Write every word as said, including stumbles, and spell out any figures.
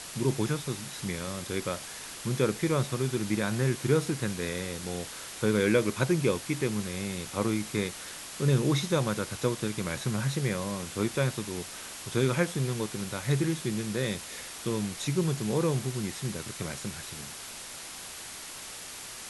물어보셨었으면 저희가 문자로 필요한 서류들을 미리 안내를 드렸을 텐데 뭐 저희가 연락을 받은 게 없기 때문에 바로 이렇게 은행 오시자마자 다짜고짜 이렇게 말씀을 하시면 저희 입장에서도 뭐 저희가 할 수 있는 것들은 다 해 드릴 수 있는데 좀 지금은 좀 어려운 부분이 있습니다. 그렇게 말씀하시면.